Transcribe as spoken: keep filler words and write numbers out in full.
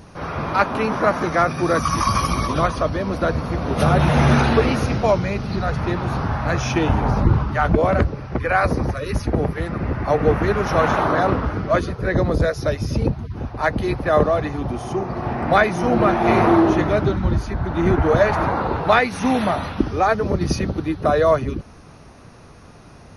há quem trafegar por aqui. E nós sabemos da dificuldade, principalmente que nós temos nas cheias. E agora, graças a esse governo, ao governo Jorge Mello, nós entregamos essas cinco aqui entre Aurora e Rio do Sul, mais uma aqui chegando no município de Rio do Oeste, mais uma lá no município de Itaió, Rio do Sul.